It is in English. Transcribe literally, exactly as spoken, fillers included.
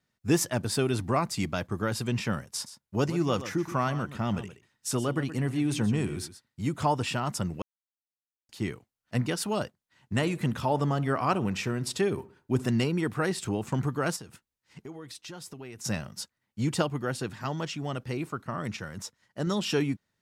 This episode is brought to you by Progressive Insurance. Whether you love true crime or comedy, celebrity interviews or news, you call the shots on what's Q. And guess what? Now you can call them on your auto insurance too with the Name Your Price tool from Progressive. It works just the way it sounds. You tell Progressive how much you want to pay for car insurance, and they'll show you